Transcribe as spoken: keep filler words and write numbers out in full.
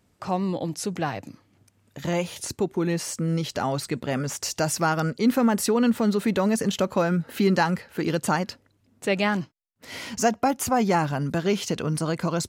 kommen, um zu bleiben. Rechtspopulisten nicht ausgebremst. Das waren Informationen von Sophie Donges in Stockholm. Vielen Dank für Ihre Zeit. Sehr gern. Seit bald zwei Jahren berichtet unsere Korrespondentin